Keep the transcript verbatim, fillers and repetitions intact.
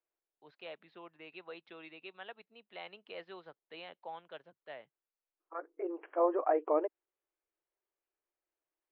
उसके एपिसोड देखे, वही चोरी देखे, मतलब इतनी प्लानिंग कैसे हो सकती है, कौन कर सकता है। और इनका जो आइकॉनिक